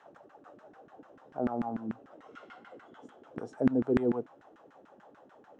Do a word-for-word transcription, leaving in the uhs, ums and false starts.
Um, let's end the video with